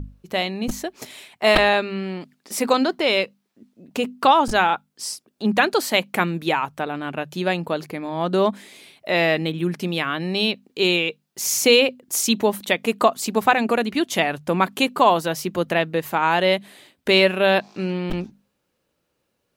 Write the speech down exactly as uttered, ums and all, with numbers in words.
di tennis. Ehm, secondo te che cosa, intanto se è cambiata la narrativa in qualche modo eh, negli ultimi anni, e se si può, cioè che co- si può fare ancora di più, certo, ma che cosa si potrebbe fare per mh,